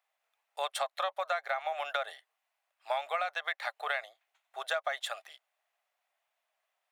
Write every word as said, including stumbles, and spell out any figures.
ଓ ଛତ୍ରପଦା ଗ୍ରାମ ମୁଣ୍ଡରେ ମଙ୍ଗଳା ଦେବୀ ଠାକୁରାଣୀ ପୂଜା ପାଇଛନ୍ତି।